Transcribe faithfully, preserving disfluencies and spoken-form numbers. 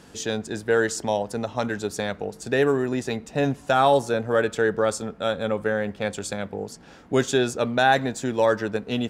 is very small. It's in the hundreds of samples. Today we're releasing ten thousand hereditary breast and, uh, and ovarian cancer samples, which is a magnitude larger than anything